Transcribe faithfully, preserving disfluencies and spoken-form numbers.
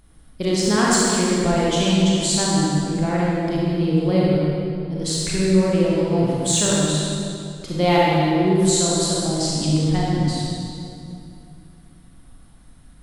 It is not secured by a change of sentiment regarding the dignity of labor and the superiority of the life of service to that of remove self-sufficing independence.